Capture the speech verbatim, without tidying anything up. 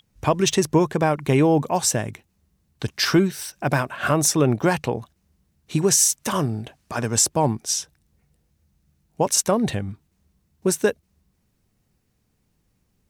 published his book about Georg Osseg, The Truth About Hansel and Gretel, he was stunned by the response. What stunned him was that